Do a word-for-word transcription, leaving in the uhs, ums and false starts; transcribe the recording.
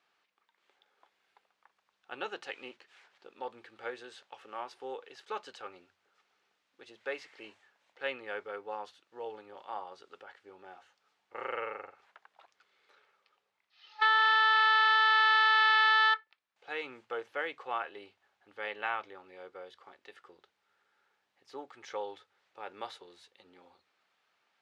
Another technique that modern composers often ask for is flutter tonguing, which is basically playing the oboe whilst rolling your R's at the back of your mouth. Playing both very quietly and very loudly on the oboe is quite difficult. It's all controlled by the muscles in your